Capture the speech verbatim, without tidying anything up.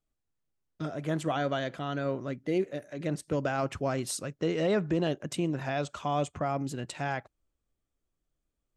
uh, against Rayo Vallecano, like they against Bilbao twice. Like they, they have been a, a team that has caused problems in attack.